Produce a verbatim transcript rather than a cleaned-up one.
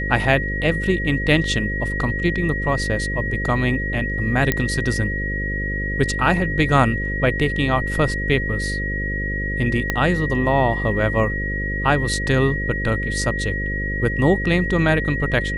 I had every intention of completing the process of becoming an American citizen, which I had begun by taking out first papers. In the eyes of the law, however, I was still a Turkish subject with no claim to American protection.